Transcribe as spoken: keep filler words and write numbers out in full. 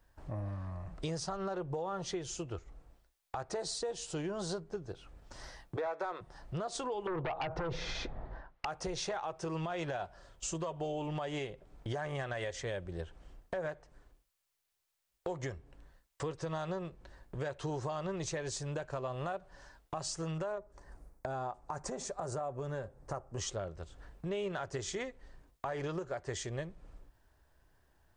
Hmm. İnsanları boğan şey sudur. Ateşse suyun zıddıdır. Bir adam nasıl olur da ateş ateşe atılmayla suda boğulmayı yan yana yaşayabilir? Evet, o gün fırtınanın ve tufanın içerisinde kalanlar aslında e, ateş azabını tatmışlardır. Neyin ateşi? Ayrılık ateşinin,